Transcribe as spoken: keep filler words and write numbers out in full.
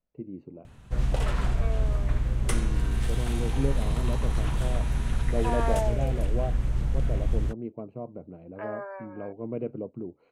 ที่ดีสุดละก็ต้องเลือกเลือกเอาแล้วแต่ความชอบเราเราบอกไม่ได้หรอกว่าว่าแต่ละคนเขามีความชอบแบบไหนแล้วก็เราก็ไม่ได้ไปลบหลู่